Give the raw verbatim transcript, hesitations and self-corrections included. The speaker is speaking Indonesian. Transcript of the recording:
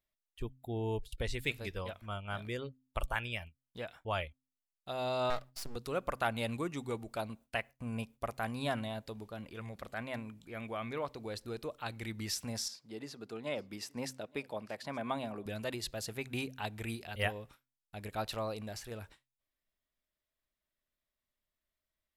cukup spesifik Spesifik, gitu, ya, mengambil ya. pertanian. Ya. Why? Uh, sebetulnya pertanian gue juga bukan teknik pertanian ya, atau bukan ilmu pertanian. Yang gue ambil waktu gue S dua itu agribisnis. Jadi sebetulnya ya bisnis, tapi konteksnya memang yang lu bilang tadi spesifik di agri atau yeah. agricultural industry lah.